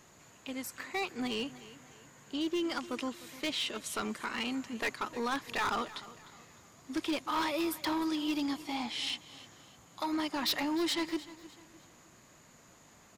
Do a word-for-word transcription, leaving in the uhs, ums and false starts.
It is currently eating a little fish of some kind that got left out. Look at it. Oh, it is totally eating a fish. Oh my gosh, I wish I could